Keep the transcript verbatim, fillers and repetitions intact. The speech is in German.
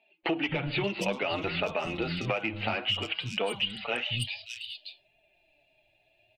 Publikationsorgan des Verbandes war die Zeitschrift Deutsches Recht.